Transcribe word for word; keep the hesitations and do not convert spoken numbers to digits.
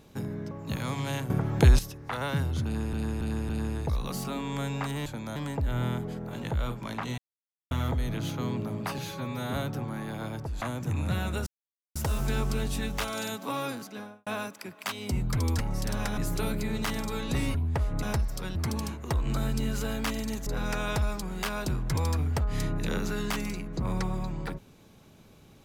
Не умею без тебя жить. Голосом манишь на меня, но не обмани. В мире шумном тишина, ты моя тишина. Не надо слов, я прочитаю твой взгляд, как книгу. И строки в небо летят. Луна не заменит тебя, моя любовь. Я залип.